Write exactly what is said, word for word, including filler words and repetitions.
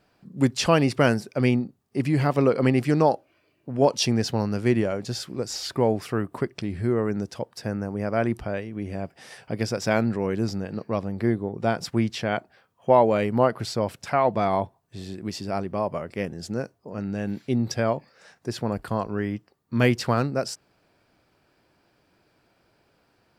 with Chinese brands, I mean, if you have a look, I mean, if you're not watching this one on the video, just let's scroll through quickly who are in the top ten there. We have Alipay, we have, I guess that's Android, isn't it, not rather than Google. That's WeChat, Huawei, Microsoft, Taobao, which is, which is Alibaba again, isn't it? And then Intel, this one I can't read, Meituan, that's